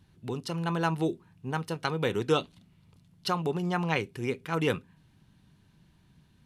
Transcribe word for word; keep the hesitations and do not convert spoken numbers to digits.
bốn trăm năm mươi lăm vụ, năm trăm tám mươi bảy đối tượng. Trong bốn mươi lăm ngày thực hiện cao điểm